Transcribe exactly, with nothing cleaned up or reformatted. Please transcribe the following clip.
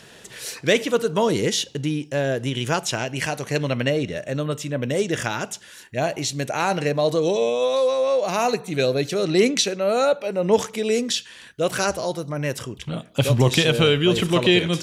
Weet je wat het mooie is? Die, uh, die Rivazza, die gaat ook helemaal naar beneden. En omdat hij naar beneden gaat, ja, is met aanremmen altijd... Oh, oh, oh, haal ik die wel, weet je wel? Links en up en dan nog een keer links. Dat gaat altijd maar net goed. Ja, even, blokke- uh, even wieltje blokkeren.